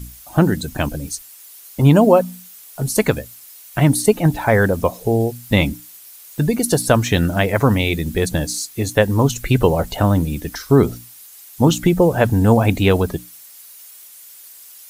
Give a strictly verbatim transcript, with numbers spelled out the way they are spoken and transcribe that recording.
hundreds of companies. And you know what? I'm sick of it. I am sick and tired of the whole thing. The biggest assumption I ever made in business is that most people are telling me the truth. Most people have no idea what the